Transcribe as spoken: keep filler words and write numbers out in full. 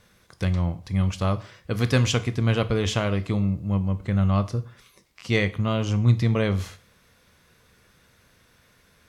que tenham, tenham gostado. Aproveitamos só aqui também já para deixar aqui um, uma, uma pequena nota, que é que nós muito em breve